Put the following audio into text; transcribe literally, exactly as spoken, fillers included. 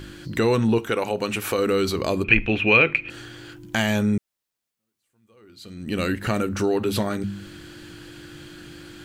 go and look at a whole bunch of photos of other people's work and from those and, you know, kind of draw design.